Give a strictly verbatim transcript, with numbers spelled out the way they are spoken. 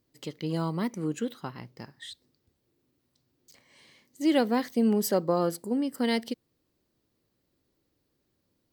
که قیامت وجود خواهد داشت. زیرا وقتی موسی بازگو می کند که